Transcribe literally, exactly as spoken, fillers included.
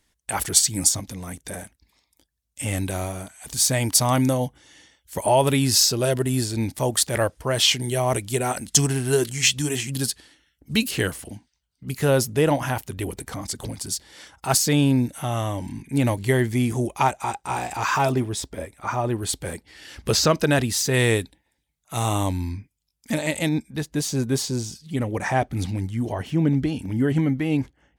after seeing something like that. And uh, at the same time, though, for all of these celebrities and folks that are pressuring y'all to get out and do it, you should do this, you do this, be careful, because they don't have to deal with the consequences. I seen, um, you know, Gary Vee, who I, I, I highly respect, I highly respect, but something that he said, um, and, and this, this is, this is, you know, what happens when you are a human being. When you're a human being,